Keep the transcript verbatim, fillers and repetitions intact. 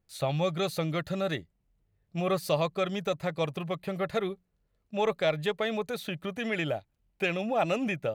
ସମଗ୍ର ସଙ୍ଗଠନରେ ମୋର ସହକର୍ମୀ ତଥା କର୍ତ୍ତୃପକ୍ଷଙ୍କ ଠାରୁ ମୋର କାର୍ଯ୍ୟ ପାଇଁ ମୋତେ ସ୍ୱୀକୃତି ମିଳିଲା, ତେଣୁ ମୁଁ ଆନନ୍ଦିତ।